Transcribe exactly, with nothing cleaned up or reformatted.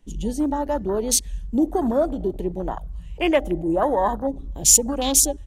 de desembargadores no comando do tribunal. Ele atribui ao órgão a segurança